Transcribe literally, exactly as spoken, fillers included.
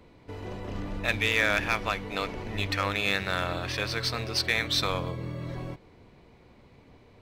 And they uh, have like no Newtonian uh, physics in this game, so